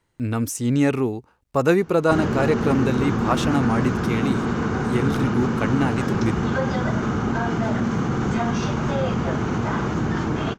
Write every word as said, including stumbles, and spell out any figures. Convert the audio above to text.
ನಮ್ ಸೀನಿಯರ್ರು ಪದವಿಪ್ರದಾನ ಕಾರ್ಯಕ್ರಮ್ದಲ್ಲಿ ಭಾಷಣ ಮಾಡಿದ್ ಕೇಳಿ ಎಲ್ರಿಗೂ ಕಣ್ಣಾಲಿ ತುಂಬಿದ್ವು.